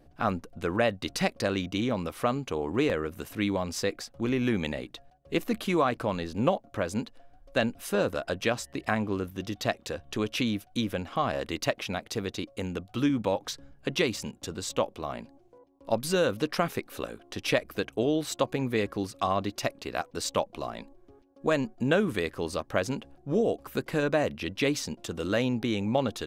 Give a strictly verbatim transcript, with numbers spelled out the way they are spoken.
and the red detect L E D on the front or rear of the three one six will illuminate. If the Q icon is not present, then further adjust the angle of the detector to achieve even higher detection activity in the blue box adjacent to the stop line. Observe the traffic flow to check that all stopping vehicles are detected at the stop line. When no vehicles are present, walk the curb edge adjacent to the lane being monitored